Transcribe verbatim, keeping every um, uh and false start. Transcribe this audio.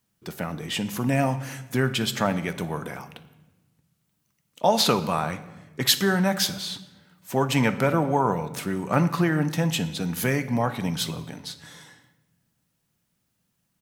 the foundation. For now, they're just trying to get the word out. Also by Experimnexus, forging a better world through unclear intentions and vague marketing slogans.